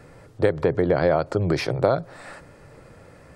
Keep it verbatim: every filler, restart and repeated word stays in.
debdebeli hayatın dışında